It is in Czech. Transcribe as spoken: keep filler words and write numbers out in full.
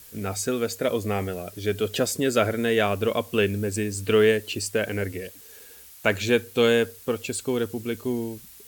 na Silvestra oznámila, že dočasně zahrne jádro a plyn mezi zdroje čisté energie. Takže to je pro Českou republiku